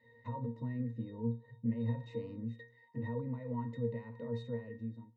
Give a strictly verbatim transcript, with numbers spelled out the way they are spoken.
how the playing field may have changed, and how we might want to adapt our strategies on